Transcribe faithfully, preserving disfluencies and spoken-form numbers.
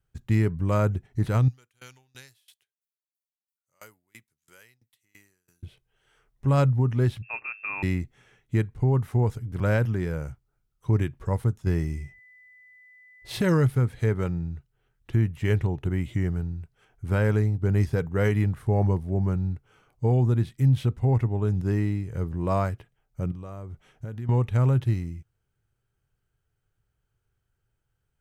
with dear blood its unmaternal nest. I weep vain tears. Blood would less be, yet poured forth gladlier, could it profit thee. Seraph of heaven, too gentle to be human, veiling beneath that radiant form of woman all that is insupportable in thee of light and love and immortality.